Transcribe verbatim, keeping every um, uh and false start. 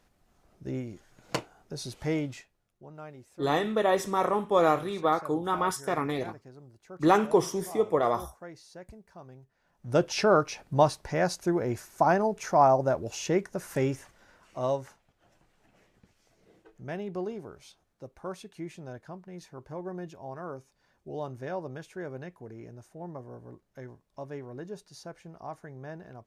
La hembra es marrón por arriba con una máscara negra, blanco sucio por abajo. The church must pass through a final trial that will shake the faith of many believers. The persecution that accompanies her pilgrimage on earth will unveil the mystery of iniquity in the form of a, a, of a religious deception offering men an